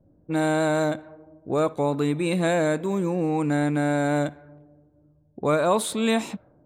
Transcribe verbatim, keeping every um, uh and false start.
واقض بها ديوننا وأصلح